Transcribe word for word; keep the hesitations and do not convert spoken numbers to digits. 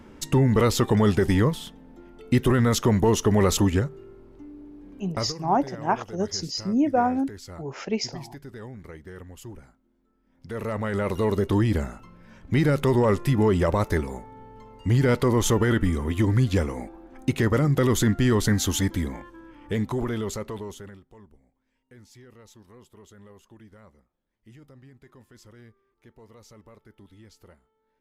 ¿Tú un brazo como el de Dios? ¿Y truenas con voz como la suya? In de snuit en achterhoofd sneeuwballen over Friesland. Derrama el ardor de tu ira. Mira todo altivo y abátelo. Mira todo soberbio y humíllalo. Y quebranta a los impíos en su sitio. Encúbrelos a todos en el polvo. Encierra sus rostros en la oscuridad. Y yo también te confesaré que podrás salvarte tu diestra.